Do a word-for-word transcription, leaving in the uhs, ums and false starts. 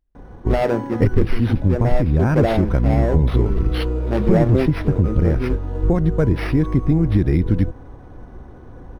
É preciso compartilhar o seu caminho com os outros. Quando você está com pressa, pode parecer que tem o direito de